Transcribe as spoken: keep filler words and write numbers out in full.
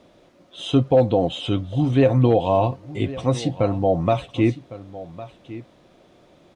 Cependant ce gouvernorat est principalement marqué